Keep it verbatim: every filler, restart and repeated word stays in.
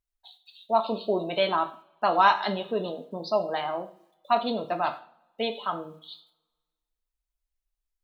ว่าคุณปูนไม่ได้รับแต่ว่าอันนี้คือหนูหนูส่งแล้วเท่าที่หนูจะแบบรีบทำ